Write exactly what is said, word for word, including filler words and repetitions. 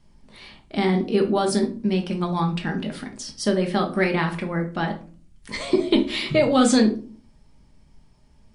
And it wasn't making a long-term difference. So they felt great afterward, but it wasn't